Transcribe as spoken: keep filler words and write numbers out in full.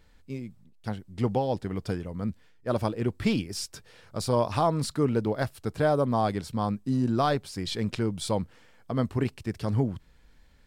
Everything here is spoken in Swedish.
i, kanske globalt är väl att ta i dem, men i alla fall europeiskt. Alltså han skulle då efterträda Nagelsmann i Leipzig, en klubb som ja, men på riktigt kan hota.